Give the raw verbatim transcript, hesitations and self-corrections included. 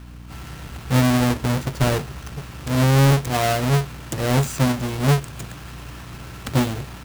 and we are going to type U I S C D B.